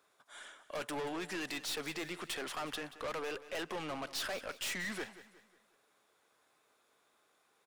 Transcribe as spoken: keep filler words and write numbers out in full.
Og du har udgivet dit, så vidt jeg lige kunne tælle frem til, godt og vel, album nummer treogtyve.